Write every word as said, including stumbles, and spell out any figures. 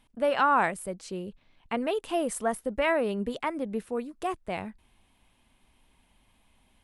"They are," said she, "and make haste lest the burying be ended before you get there."